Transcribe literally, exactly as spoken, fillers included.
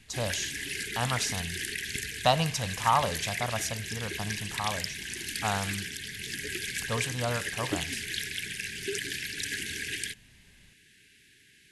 Tisch, Emerson, Bennington College. I thought about studying theater at Bennington College. Um, those are the other programs.